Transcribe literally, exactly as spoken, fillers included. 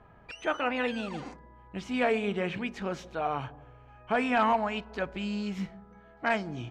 Csaklam, Jali néni! Na szia édes, mit hoztál? Ha ilyen hamar itt a víz, mennyi?